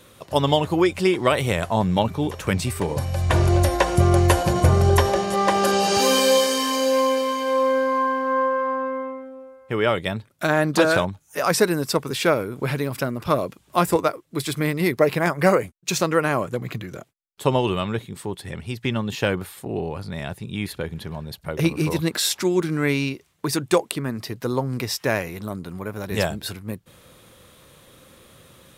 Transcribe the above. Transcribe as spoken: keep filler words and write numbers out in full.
on the Monocle Weekly, right here on Monocle twenty-four. Here we are again. And Hi, Tom. Uh, I said in the top of the show, we're heading off down the pub. I thought that was just me and you breaking out and going. Just under an hour, then we can do that. Tom Oldham, I'm looking forward to him. He's been on the show before, hasn't he? I think you've spoken to him on this programme he, before. He did an extraordinary... We sort of documented the longest day in London, whatever that is, yeah. sort of mid...